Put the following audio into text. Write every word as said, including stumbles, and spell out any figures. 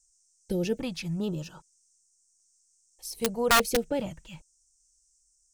Тоже причин не вижу. С фигурой все в порядке.